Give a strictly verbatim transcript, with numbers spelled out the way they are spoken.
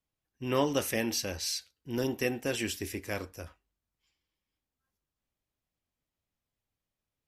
No el defenses, no intentes justificar-te.